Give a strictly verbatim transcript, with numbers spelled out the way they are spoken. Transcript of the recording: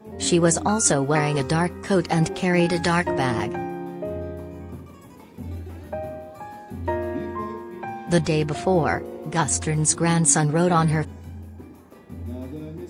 She was also wearing a dark coat and carried a dark bag. The day before, Gustern's grandson wrote on her